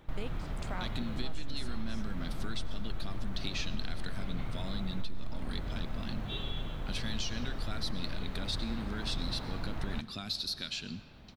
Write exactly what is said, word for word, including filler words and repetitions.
I can vividly remember my first public confrontation after having fallen into the alt-right pipeline. A transgender classmate at Augusta University spoke up during a class discussion